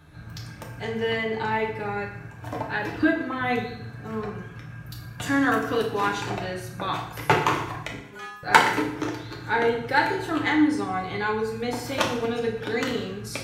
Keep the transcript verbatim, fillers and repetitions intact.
And then I got, I put my um, Turner acrylic wash in this box. I, I got this from Amazon and I was missing one of the greens.